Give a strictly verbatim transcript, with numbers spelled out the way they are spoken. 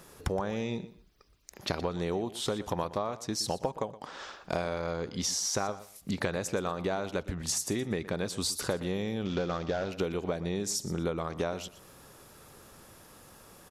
Point, Carbone Néo, tout ça, les promoteurs, tu sais, ils sont pas cons. Euh, ils savent, ils connaissent le langage de la publicité, mais ils connaissent aussi très bien le langage de l'urbanisme, le langage